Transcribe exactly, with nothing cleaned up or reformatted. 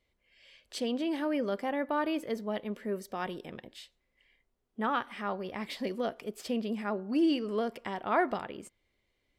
Changing how we look at our bodies is what improves body image. Not how we actually look. It's changing how we look at our bodies.